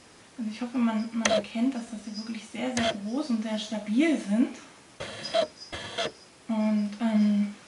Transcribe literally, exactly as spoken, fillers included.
Also ich hoffe, man, man erkennt, dass das wirklich sehr, sehr groß und sehr stabil sind. Und ähm,